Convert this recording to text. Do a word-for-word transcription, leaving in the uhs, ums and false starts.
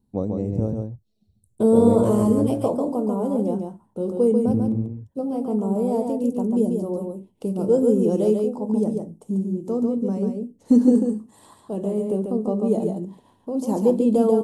Mỗi ngày thôi. Ờ, Rồi à lúc nãy cậu cũng còn nói rồi nhở? Tớ quên mất. ừm, Lúc nãy còn nói à, thích đi tắm biển rồi. Kể cả ước gì ở đây cũng có biển thì tốt biết mấy. Ở đây tớ không có biển, cũng chả biết đi đâu.